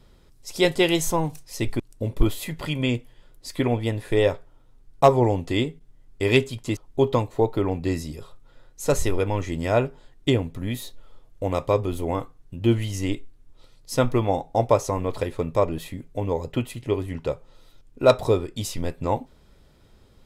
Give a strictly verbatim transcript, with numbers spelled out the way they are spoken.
Ce qui est intéressant, c'est qu'on peut supprimer ce que l'on vient de faire à volonté et réétiqueter autant de fois que l'on désire. Ça, c'est vraiment génial. Et en plus, on n'a pas besoin de viser. Simplement, en passant notre iPhone par-dessus, on aura tout de suite le résultat. La preuve, ici maintenant.